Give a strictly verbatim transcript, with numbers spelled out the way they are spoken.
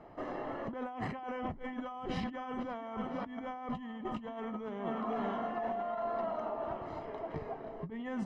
بالاخره پیداش کردم دیدم گیر کرده به یه